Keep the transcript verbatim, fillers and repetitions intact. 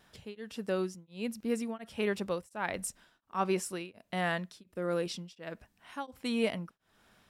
cater to those needs, because you want to cater to both sides, obviously, and keep the relationship healthy and